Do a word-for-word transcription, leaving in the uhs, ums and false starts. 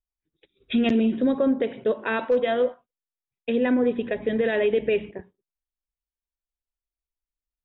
En el mismo contexto, ha apoyado es la modificación de la Ley de Pesca.